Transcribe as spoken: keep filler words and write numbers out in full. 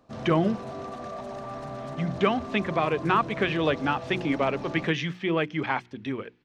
don't, you don't think about it, not because you're like not thinking about it, but because you feel like you have to do it.